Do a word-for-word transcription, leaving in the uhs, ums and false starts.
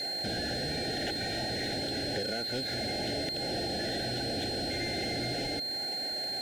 terrazas.